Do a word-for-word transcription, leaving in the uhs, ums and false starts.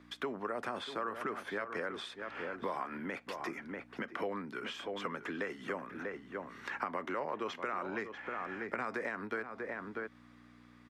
Stora tassar och fluffiga päls var han mäktig, med pondus som ett lejon. Han var glad och sprallig, men hade ändå ett